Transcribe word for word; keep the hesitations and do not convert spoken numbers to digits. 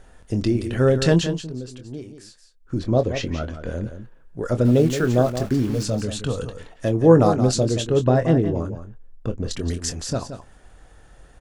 Indeed, her attentions to Mister Meeks, whose mother she might have been, were of a nature not to be misunderstood, and were not misunderstood by anyone but Mister Meeks himself.